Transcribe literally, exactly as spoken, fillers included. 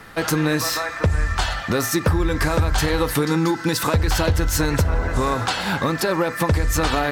Weitem nicht, dass die coolen Charaktere für nen Noob nicht freigeschaltet sind. Oh, und der Rap von Ketzerei